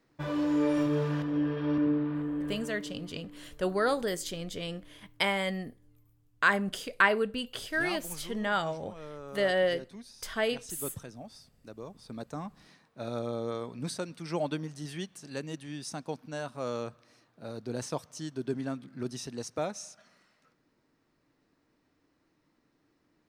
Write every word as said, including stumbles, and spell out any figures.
Things are changing. The world is changing, and I'm cu- I would be curious Bien, bonjour, to know bonjour, the types. Merci de votre présence d'abord ce matin. Euh, nous sommes toujours en deux mille dix-huit, l'année du cinquantenaire euh, euh, de la sortie de deux mille un, l'Odyssée de l'espace.